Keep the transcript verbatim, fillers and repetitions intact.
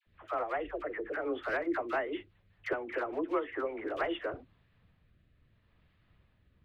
Fala baixo perquè tenen un salari tan baix que, que la mútua si doni la baixa